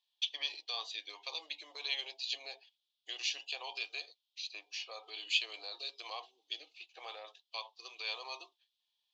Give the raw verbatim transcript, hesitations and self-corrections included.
gibi dans ediyorum falan. Bir gün böyle yöneticimle görüşürken o dedi, işte Büşra böyle bir şey önerdi. Dedim abi bu benim fikrim, hani artık patladım, dayanamadım.